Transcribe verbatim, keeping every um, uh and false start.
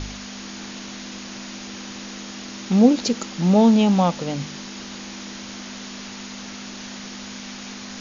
мультик молния маквин